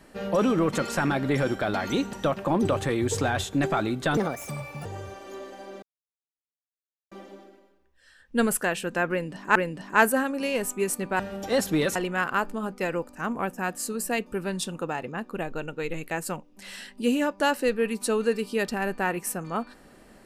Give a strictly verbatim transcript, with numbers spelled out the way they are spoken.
अरु रोचक सामग्रीहरूका लागि डट कम डट ए यू स्ल्याश नेपाली जान्नुहोस्। नमस्कार श्रोतावृन्द, आज हामीले एसबीएस नेपाल एसबीएस नेपालीमा आत्महत्या रोकथाम अर्थात् सुसाइड प्रिभेन्सनको बारेमा कुरा गर्न गइरहेका छौँ। यही हप्ता फेब्रुअरी चौधदेखि अठार तारिकसम्म